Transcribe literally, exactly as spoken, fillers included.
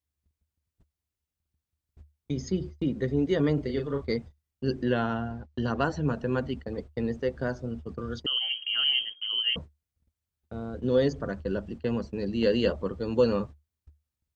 Y sí, sí, definitivamente. Yo creo que la, la base matemática en, en este caso nosotros ah, no es para que la apliquemos en el día a día, porque bueno,